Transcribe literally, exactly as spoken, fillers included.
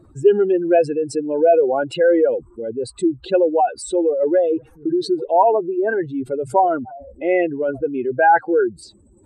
Zimmerman residence in Loretto, Ontario, where this two kilowatt solar array produces all of the energy for the farm and runs the meter backwards.